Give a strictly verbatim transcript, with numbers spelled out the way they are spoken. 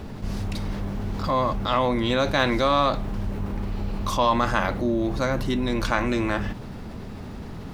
ก็เอาอย่างนี้แล้วกันก็คอมาหากูสักอาทิตย์หนึ่งครั้งหนึ่งนะ